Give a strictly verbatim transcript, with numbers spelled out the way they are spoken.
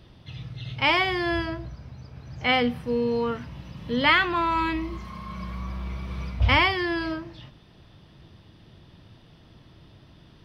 L. L for lemon. L.